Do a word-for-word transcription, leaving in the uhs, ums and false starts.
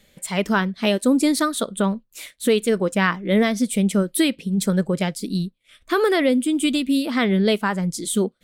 财团还有中间商手中，所以这个国家仍然是全球最贫穷的国家之一。他们的人均 G D P 和人类发展指数